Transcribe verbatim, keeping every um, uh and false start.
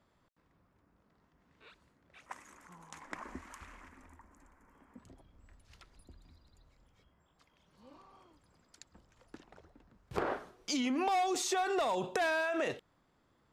Emotional, damn it!